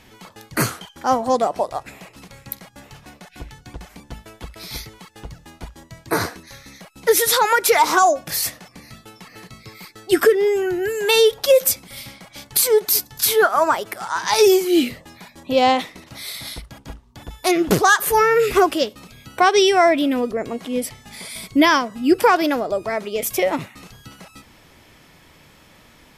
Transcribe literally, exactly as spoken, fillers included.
Oh, hold up, hold up. This is how much it helps. You can make it to, to, to oh my god. Yeah. And platform, okay. Probably you already know what Grunt Monkey is. Now, you probably know what low gravity is too.